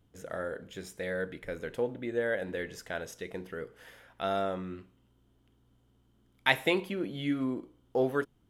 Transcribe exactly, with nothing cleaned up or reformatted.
are just there because they're told to be there, and they're just kind of sticking through. Um, I think you you over